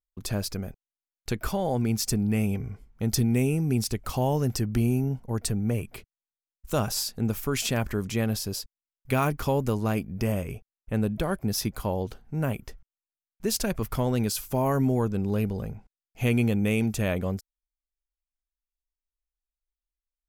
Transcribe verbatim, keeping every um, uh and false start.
Old Testament. To call means to name, and to name means to call into being or to make. Thus, in the first chapter of Genesis, God called the light day, and the darkness he called night. This type of calling is far more than labeling, hanging a name tag on